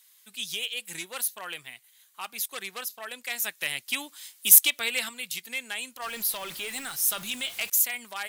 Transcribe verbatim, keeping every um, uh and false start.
क्योंकि ये एक रिवर्स प्रॉब्लम है, आप इसको रिवर्स प्रॉब्लम कह सकते हैं। क्यों? इसके पहले हमने जितने नाइन प्रॉब्लम सॉल्व किए थे ना, सभी में एक्स एंड वाई